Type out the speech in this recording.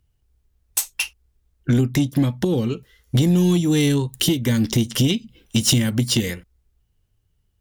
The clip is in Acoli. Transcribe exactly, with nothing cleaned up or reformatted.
Lutic mapol ginongo yweyo ki gang ticgi i ceng abicel.